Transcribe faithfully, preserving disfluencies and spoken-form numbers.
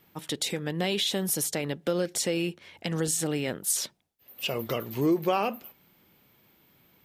determination, sustainability, and resilience. So we've got rhubarb,